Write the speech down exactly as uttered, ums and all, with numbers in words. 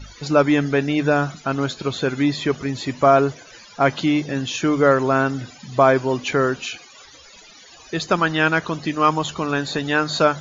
es la bienvenida a nuestro servicio principal aquí en Sugar Land Bible Church. Esta mañana continuamos con la enseñanza